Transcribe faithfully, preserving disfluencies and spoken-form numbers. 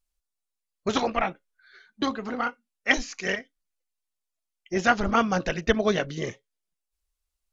Vous comprenez? Donc vraiment, est-ce que ils ont vraiment mentalité moi bien?